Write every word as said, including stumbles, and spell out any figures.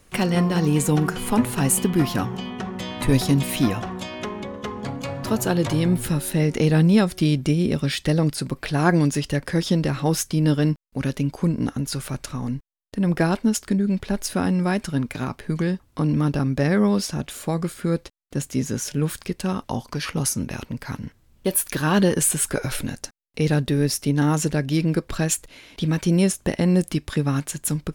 Kalenderlesung von Feiste Bücher. Türchen vier. Trotz alledem verfällt Ada nie auf die Idee, ihre Stellung zu beklagen und sich der Köchin, der Hausdienerin oder den Kunden anzuvertrauen. Denn im Garten ist genügend Platz für einen weiteren Grabhügel und Madame Belrose hat vorgeführt, dass dieses Luftgitter auch geschlossen werden kann. Jetzt gerade ist es geöffnet. Ada döst, die Nase dagegen gepresst, die Matinee ist beendet, die Privatsitzung beginnt.